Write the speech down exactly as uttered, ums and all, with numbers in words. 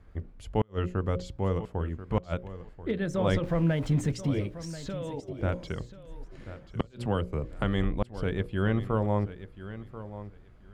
Spoilers, we're about to spoil it for you, but it is also like, from nineteen sixty-eight. So that too. But it's worth it. I mean, let's say if you're in for a long, if you're in for a long.